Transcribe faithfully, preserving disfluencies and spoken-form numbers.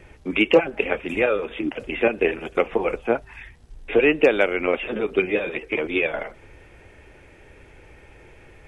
militantes, afiliados, simpatizantes de nuestra fuerza, frente a la renovación de autoridades que había